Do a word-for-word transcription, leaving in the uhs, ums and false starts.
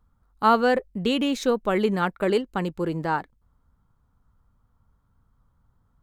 அவர் DD show பள்ளி நாட்களில் பணிபுரிந்தார்.